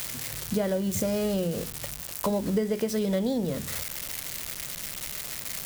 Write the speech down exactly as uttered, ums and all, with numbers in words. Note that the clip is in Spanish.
ya lo hice como desde que soy una niña.